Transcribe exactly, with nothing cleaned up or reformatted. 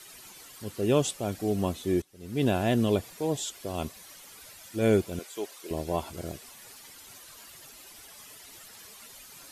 Mutta jostain kumman syystä, niin minä en ole koskaan löytänyt suppilovahveroita.